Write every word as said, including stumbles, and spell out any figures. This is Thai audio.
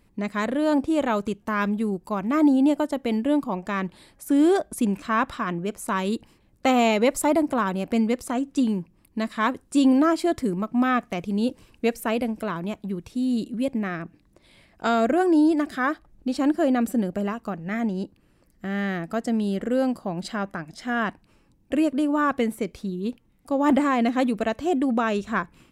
นะคะเรื่องที่เราติดตามอยู่ก่อนหน้านี้เนี่ยก็จะเป็นเรื่องของการซื้อสินค้าผ่านเว็บไซต์แต่เว็บไซต์ดังกล่าวเนี่ยเป็นเว็บไซต์จริงนะคะจริงน่าเชื่อถือมากๆแต่ทีนี้เว็บไซต์ดังกล่าวเนี่ยอยู่ที่เวียดนาม เอ่อ เรื่องนี้นะคะดิฉันเคยนำเสนอไปแล้วก่อนหน้านี้อ่าก็จะมีเรื่องของชาวต่างชาติเรียกได้ว่าเป็นเศรษฐีก็ว่าได้นะคะอยู่ประเทศดูไบค่ะ